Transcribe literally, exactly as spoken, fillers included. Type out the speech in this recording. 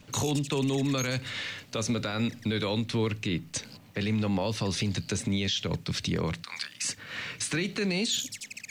Kontonummern, dass man dann nicht Antwort gibt. Weil im Normalfall findet das nie statt auf diese Art und Weise. Das Dritte ist,